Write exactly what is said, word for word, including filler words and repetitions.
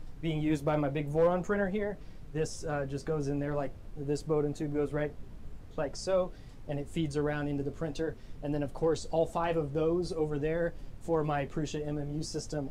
being used by my big Voron printer here. This uh, just goes in there like this Bowden tube goes right like so, and it feeds around into the printer. And then of course all five of those over there for my Prusa M M U system